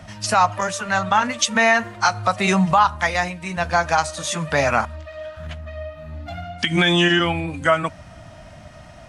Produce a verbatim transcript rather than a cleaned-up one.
sa personal management at pati yung back kaya hindi nagagastos yung pera. Tignan niyo yung gano'ng